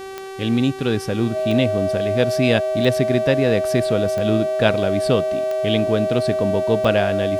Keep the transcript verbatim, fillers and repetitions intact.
el ministro de Salud Ginés González García y la secretaria de Acceso a la Salud Carla Bisotti. El encuentro se convocó para analizar